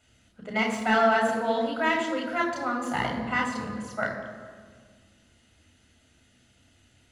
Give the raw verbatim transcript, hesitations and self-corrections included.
With the next fellow as a goal, he gradually crept alongside and passed him with a spurt.